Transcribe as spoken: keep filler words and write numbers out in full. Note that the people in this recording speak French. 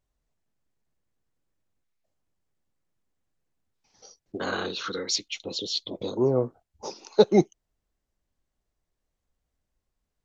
Bah, il faudrait aussi que tu passes aussi ton permis, hein.